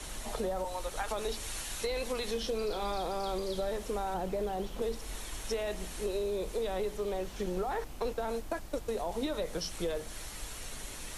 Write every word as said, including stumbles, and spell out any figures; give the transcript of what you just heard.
Erklärung und das einfach nicht den politischen, äh, äh, sag ich jetzt mal, Agenda entspricht, der äh, ja jetzt so Mainstream läuft und dann zack, ist sie auch hier weggespielt.